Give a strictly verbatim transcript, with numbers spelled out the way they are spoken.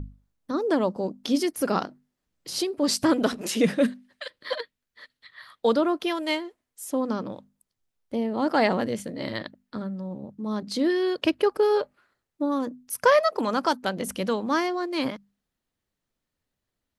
なんだろう、こう、技術が進歩したんだっていう驚きをね、そうなの。で、我が家はですね、あの、まあ、じゅう結局、まあ、使えなくもなかったんですけど、前はね、